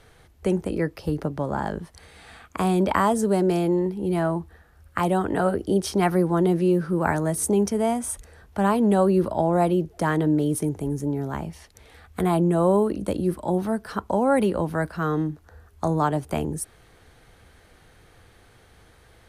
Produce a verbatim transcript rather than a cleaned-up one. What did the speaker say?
think that you're capable of. And as women, you know, I don't know each and every one of you who are listening to this, but I know you've already done amazing things in your life. And I know that you've overcome, already overcome a lot of things.